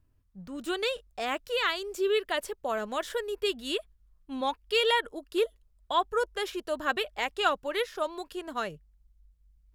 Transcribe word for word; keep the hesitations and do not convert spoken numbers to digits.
দুজনেই একই আইনজীবীর কাছে পরামর্শ নিতে গিয়ে মক্কেল আর উকিল অপ্রত্যাশিতভাবে একে অপরের সম্মুখীন হয়!